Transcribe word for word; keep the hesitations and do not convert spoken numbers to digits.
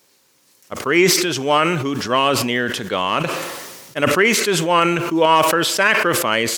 A priest is one who draws near to God, and a priest is one who offers sacrifice